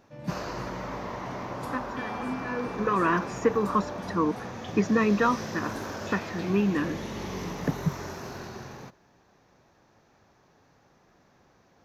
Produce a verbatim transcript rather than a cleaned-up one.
Saturnino-Lora Civil Hospital is named after Saturnino.